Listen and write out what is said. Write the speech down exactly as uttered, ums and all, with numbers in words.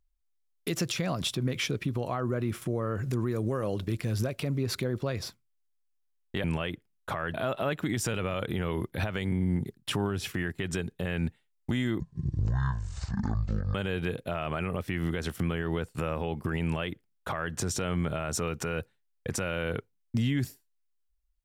it's a challenge to make sure that people are ready for the real world, because that can be a scary place. Yeah, and light card. I, I like what you said about, you know, having chores for your kids, and, and we implemented, um, I don't know if you guys are familiar with the whole green light card system. Uh, so it's a, it's a youth